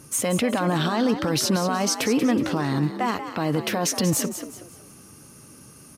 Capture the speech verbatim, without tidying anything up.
centered on a highly personalized treatment plan backed by the trust and support